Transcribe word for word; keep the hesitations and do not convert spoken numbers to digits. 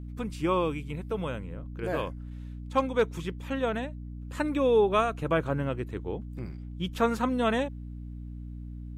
깊은 지역이긴 했던 모양이에요. 그래서 네. 천구백구십팔 년에 판교가 개발 가능하게 되고 음. 이천삼 년에